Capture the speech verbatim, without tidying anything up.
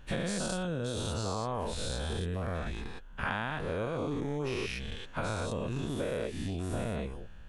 I wish I fail.